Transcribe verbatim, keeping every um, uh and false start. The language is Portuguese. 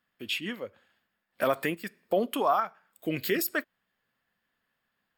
efetiva, ela tem que pontuar com que expectativa